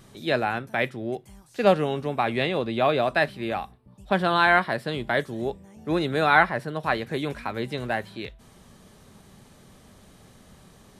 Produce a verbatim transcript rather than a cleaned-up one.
夜兰、白竹。这套阵容中把原有的摇一摇代替掉，换成了埃尔海森与白竹。如果你没有埃尔海森的话，也可以用卡维进行代替。